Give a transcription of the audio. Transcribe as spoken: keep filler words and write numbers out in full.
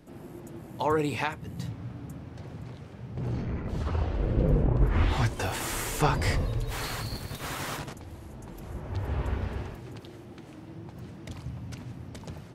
already happened. What the fuck?